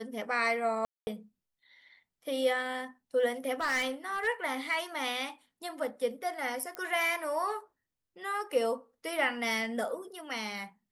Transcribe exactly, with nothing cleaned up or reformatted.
luyện thẻ bài rồi. Thì à, thủ lĩnh thẻ bài nó rất là hay mà. Nhân vật chính tên là Sakura nữa. Nó kiểu tuy rằng là nữ nhưng mà